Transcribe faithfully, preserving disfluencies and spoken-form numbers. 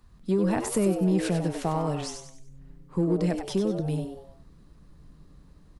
You have saved me from the fowlers, who would have killed me.